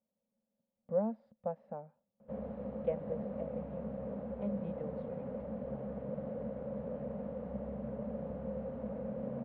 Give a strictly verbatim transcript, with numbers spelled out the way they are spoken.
Bras Basah, Gambas Avenue, and Dido Street.